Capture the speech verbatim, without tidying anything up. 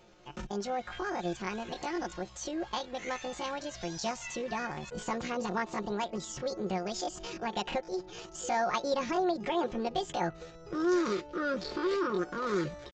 Enjoy quality time at McDonald's with two Egg McMuffin sandwiches for just two dollars. Sometimes I want something lightly sweet and delicious, like a cookie, so I eat a Honey Made Graham from Nabisco. Mmm, mmm, mmm, mmm.